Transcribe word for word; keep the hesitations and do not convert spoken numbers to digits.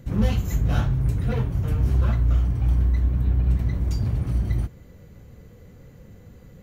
Nästa kroppsstratta.